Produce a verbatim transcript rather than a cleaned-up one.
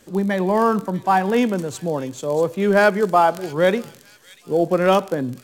We may learn from Philemon this morning. So if you have your Bible ready, we'll open it up and